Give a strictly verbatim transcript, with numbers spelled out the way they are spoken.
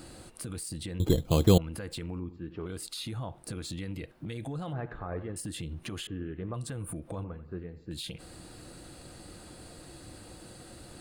这个时间点，好，就我们在节目录制九月二十七号这个时间点，美国他们还卡一件事情，就是联邦政府关门这件事情。